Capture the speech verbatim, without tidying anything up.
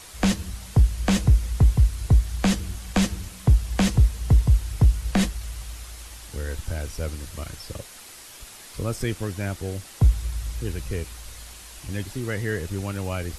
Whereas pad seven is by itself. So let's say, for example, here's a kick. And you can see right here, if you're wondering why these